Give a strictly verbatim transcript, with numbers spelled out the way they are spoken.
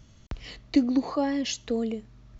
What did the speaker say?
ты глухая что ли